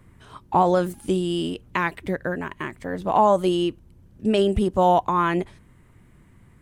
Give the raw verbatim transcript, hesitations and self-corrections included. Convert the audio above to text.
all of the actor or not actors, but all the main people on